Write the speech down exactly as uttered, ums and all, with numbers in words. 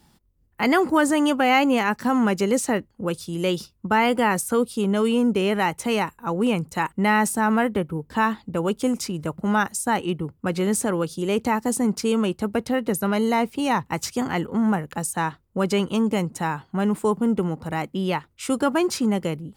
A nan kuwa zan yi bayani a kan Majalisar Wakilai, baya ga sauke nauyin da ya rataya a wuyanta na samar da doka da wakilci da kuma sa ido. Majalisar Wakilai ta kasance mai tabbatar da zaman lafiya a cikin al'ummar ƙasa wajen inganta manufofin dimokuraɗiyya, shugabanci na gari,